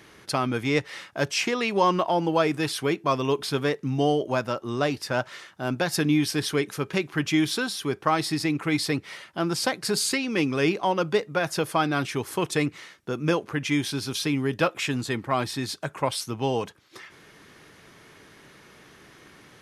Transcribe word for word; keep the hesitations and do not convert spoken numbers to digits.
Time of year. A chilly one on the way this week by the looks of it. More weather later. And better news this week for pig producers, with prices increasing and the sector seemingly on a bit better financial footing. But milk producers have seen reductions in prices across the board.